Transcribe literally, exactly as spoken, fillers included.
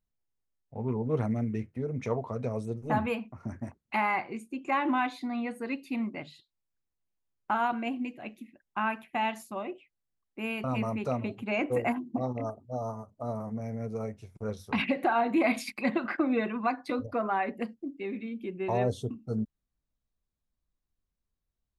Olur olur, hemen bekliyorum. Çabuk hadi, hazırdım. Tabii. Ee, İstiklal Marşı'nın yazarı kimdir? A. Mehmet Akif, Akif Ersoy. B. Tamam Tevfik tamam. Fikret. Dur. Aa, aa, aa, Mehmet Akif Ersoy. Daha diğer şıkları okumuyorum. Bak çok kolaydı. Tebrik A ederim. şıkkın